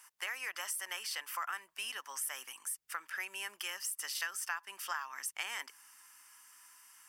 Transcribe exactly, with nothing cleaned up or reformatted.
They're your destination for unbeatable savings, from premium gifts to show-stopping flowers and